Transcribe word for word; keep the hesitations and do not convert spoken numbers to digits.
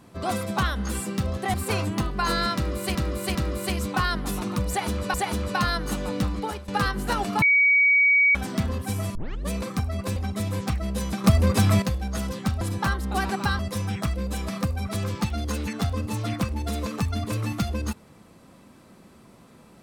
Dos pams, tres, cinc pams, cinc, cinc, sis pams, set, set pams, vuit pams, deu pams. Dos pams, quatre pams.